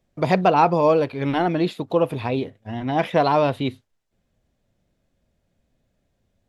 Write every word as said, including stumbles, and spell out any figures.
بحب العبها واقول لك ان انا ماليش في الكوره في الحقيقه، يعني انا اخر العبها فيفا.